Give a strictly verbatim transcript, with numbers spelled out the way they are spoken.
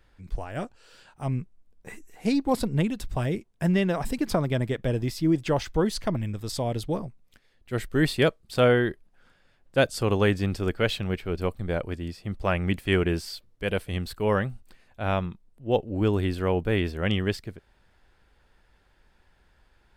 player. Um, he wasn't needed to play, and then I think it's only going to get better this year with Josh Bruce coming into the side as well. Josh Bruce, yep. So that sort of leads into the question which we were talking about with his, him playing midfield is better for him scoring. Um, what will his role be? Is there any risk of it?